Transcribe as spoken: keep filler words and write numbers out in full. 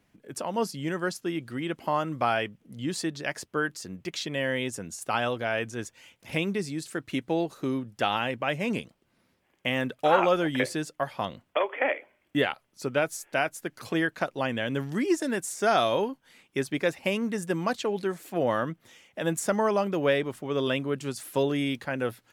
It's almost universally agreed upon by usage experts and dictionaries and style guides as hanged is used for people who die by hanging. And all ah, other okay. uses are hung. Okay. Yeah, so that's that's the clear-cut line there. And the reason it's so is because hanged is the much older form, and then somewhere along the way, before the language was fully kind of